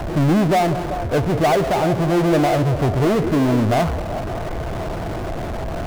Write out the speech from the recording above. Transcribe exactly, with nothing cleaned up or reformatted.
mühsam. Es ist leichter anzulegen, wenn man einfach so Drehungen macht.